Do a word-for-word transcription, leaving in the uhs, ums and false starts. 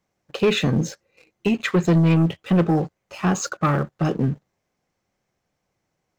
applications, each with a named pinnable taskbar button.